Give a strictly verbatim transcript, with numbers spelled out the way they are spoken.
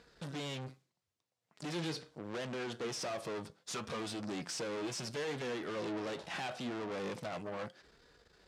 being, these are just renders based off of supposed leaks. So this is very, very early. We're like half a year away, if not more.